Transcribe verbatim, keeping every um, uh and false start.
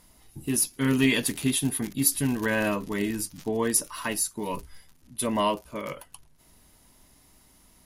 His early education from Eastern Railway's Boys' High School, Jamalpur.